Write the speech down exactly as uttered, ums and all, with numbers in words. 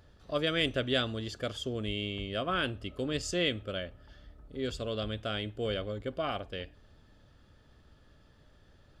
Ovviamente abbiamo gli scarsoni davanti, come sempre. Io sarò da metà in poi da qualche parte.